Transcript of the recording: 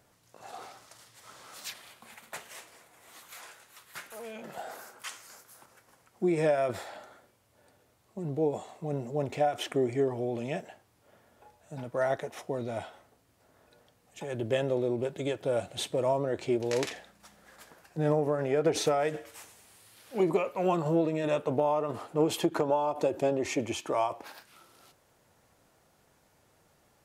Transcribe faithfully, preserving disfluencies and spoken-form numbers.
We have one, one, one cap screw here holding it, and the bracket for the, which I had to bend a little bit to get the, the speedometer cable out. And then over on the other side, we've got the one holding it at the bottom. Those two come off, that fender should just drop.